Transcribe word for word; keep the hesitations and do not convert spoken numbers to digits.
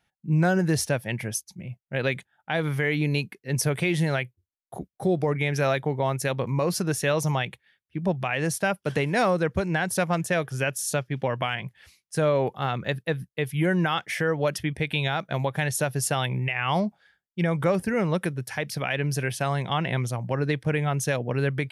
none of this stuff interests me, right? Like I have a very unique, and so occasionally like co- cool board games I like will go on sale, but most of the sales I'm like, people buy this stuff, but they know they're putting that stuff on sale because that's the stuff people are buying. So um, if, if if you're not sure what to be picking up and what kind of stuff is selling now, you know, go through and look at the types of items that are selling on Amazon. What are they putting on sale? What are their big